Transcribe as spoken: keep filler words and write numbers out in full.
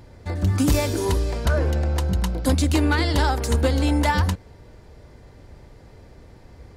Diego, don't you give my love to Belinda?